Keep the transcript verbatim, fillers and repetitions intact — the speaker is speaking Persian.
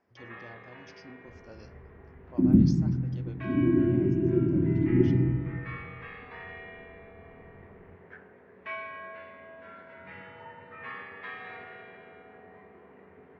که رو گردنش چوب افتاده. باورش سخته که ببینی بابای عزیزت داره پیر میشه.